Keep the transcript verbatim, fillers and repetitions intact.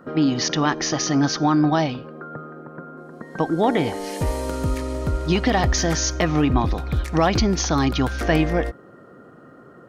be used to accessing us one way. But what if you could access every model right inside your favorite